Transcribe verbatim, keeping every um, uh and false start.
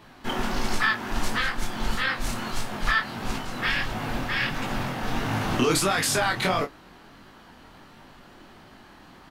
Looks like Sack caught